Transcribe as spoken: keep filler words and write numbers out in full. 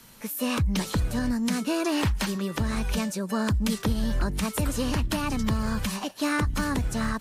癖の人の流れ君は感情を右を立ちるし誰も笑顔のジョブ